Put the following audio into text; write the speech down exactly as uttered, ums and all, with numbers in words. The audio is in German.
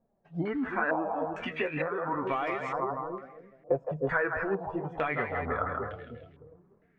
Jedenfalls, also, es gibt ja Level, wo du weißt, es gibt keine positive Steigerung mehr.